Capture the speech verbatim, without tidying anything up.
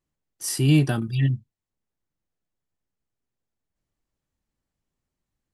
Sí, también.